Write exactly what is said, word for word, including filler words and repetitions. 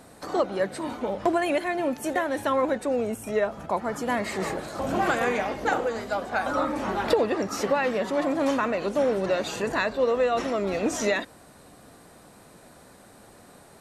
特别重。我本来以为它是那种鸡蛋的香味会重一些，搞块鸡蛋试试。我感觉凉菜味的一道菜。就我觉得很奇怪一点是为什么它能把每个动物的食材做的味道这么明显。